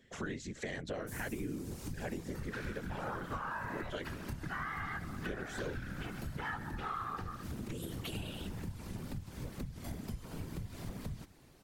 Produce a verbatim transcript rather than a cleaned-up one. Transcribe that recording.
crazy fans are, and how do you how do you think people need to model like that are so be game.